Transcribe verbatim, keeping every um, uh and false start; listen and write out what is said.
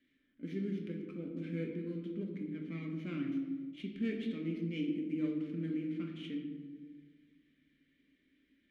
As Elizabeth caught the hurt, bewildered look in her father's eyes, she perched on his knee in the old familiar fashion.